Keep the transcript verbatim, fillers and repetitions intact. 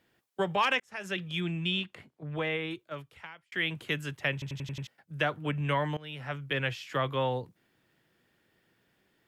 robotics has a unique way of capturing kids' attention that would normally have been a struggle.